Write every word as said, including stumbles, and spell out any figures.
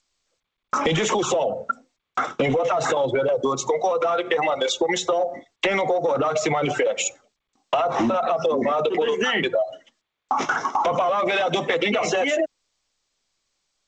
Em discussão. Em votação, os vereadores concordarem, permaneçam como estão. Quem não concordar, que se manifeste. Ata aprovada por unanimidade. Com a palavra, vereador Pedrinho Cassete.